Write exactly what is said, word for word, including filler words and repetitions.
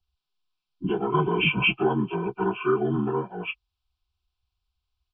De vegades es planta per a fer ombra a les